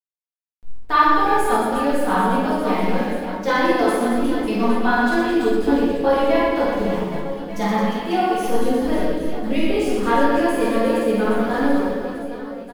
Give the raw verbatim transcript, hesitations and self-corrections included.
ତାଙ୍କର ସକ୍ରିୟ ସାମରିକ କ୍ୟାରିୟର ଚାରି ଦଶନ୍ଧି ଏବଂ ପାଞ୍ଚଟି ଯୁଦ୍ଧରେ ପରିବ୍ୟାପ୍ତ ଥିଲା, ଯାହା ଦ୍ୱିତୀୟ ବିଶ୍ୱଯୁଦ୍ଧରେ ବ୍ରିଟିଶ ଭାରତୀୟ ସେନାରେ ସେବା ପ୍ରଦାନ